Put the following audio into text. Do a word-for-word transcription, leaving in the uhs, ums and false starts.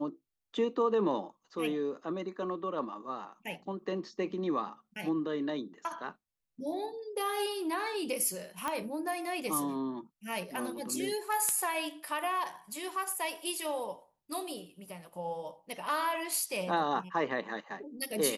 中東でもそういうアメリカのドラマは、はい、コンテンツ的には問題ないんですか？はい、問題ないです。はい、問題ないですね。はい、あの、ね、じゅうはっさいからじゅうはっさい以上のみみたいな、こう、なんか R 指定とか、ね、あ、はいはいはいはい。なんかじゅ